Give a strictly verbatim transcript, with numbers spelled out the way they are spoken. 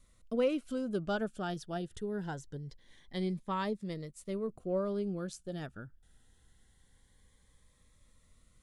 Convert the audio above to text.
Away flew the butterfly's wife to her husband, and in five minutes they were quarreling worse than ever.